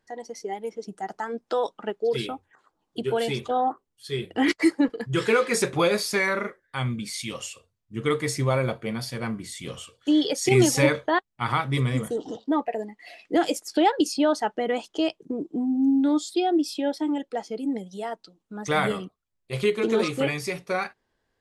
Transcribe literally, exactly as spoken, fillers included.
esa necesidad de necesitar tanto recurso sí. y Yo, por sí, esto... Sí. Yo creo que se puede ser ambicioso. Yo creo que sí vale la pena ser ambicioso. Sí, es que me ser... gusta... Ajá, dime, dime. Sí, no, perdona. No, estoy ambiciosa, pero es que no soy ambiciosa en el placer inmediato, más claro. bien. Es que yo creo que la diferencia está